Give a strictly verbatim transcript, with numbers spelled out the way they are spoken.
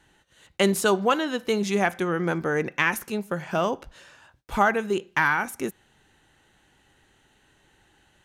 And so one of the things you have to remember in asking for help, part of the ask is